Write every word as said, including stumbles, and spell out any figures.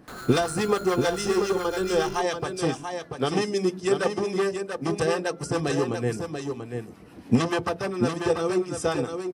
Lazima tuangalie hiyo maneno ya haya purchase. Na mimi nikienda bunge nitaenda kusema hiyo maneno. Nimepatana na vijana wengi sana